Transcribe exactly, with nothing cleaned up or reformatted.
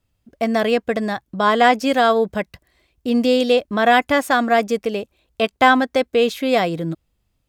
എന്നറിയപ്പെടുന്ന ബാലാജി റാവു ഭട്ട് ഇന്ത്യയിലെ മറാഠാ സാമ്രാജ്യത്തിലെ എട്ടാമത്തെ പേഷ്വയായിരുന്നു.